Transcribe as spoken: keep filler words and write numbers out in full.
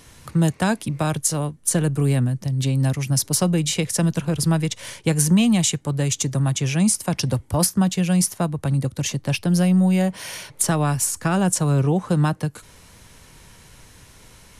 tak i bardzo celebrujemy ten dzień na różne sposoby i dzisiaj chcemy trochę rozmawiać, jak zmienia się podejście do macierzyństwa, czy do postmacierzyństwa, bo pani doktor się też tym zajmuje. Cała skala, całe ruchy matek,